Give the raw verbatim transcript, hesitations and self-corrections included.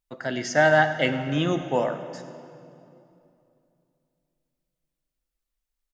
localizada en Newport.